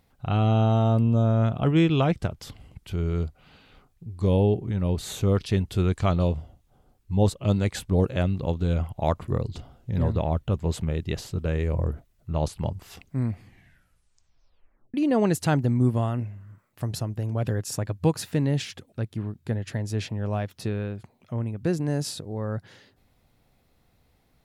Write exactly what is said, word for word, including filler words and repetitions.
And uh, I really like that, to go, you know, search into the kind of most unexplored end of the art world. You know, yeah. the art that was made yesterday or last month. Mm. Do you know when it's time to move on from something, whether it's like a book's finished, like you were going to transition your life to owning a business, or...